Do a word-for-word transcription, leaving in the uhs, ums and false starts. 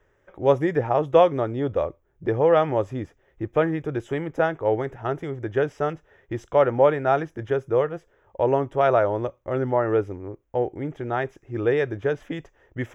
Was Lee the house dog? Not new dog. The whole ram was his. He plunged into the swimming tank or went hunting with the judge's sons. He scored a morning Alice, the judge's daughters, or long twilight on early morning resume. On winter nights he lay at the judge's feet before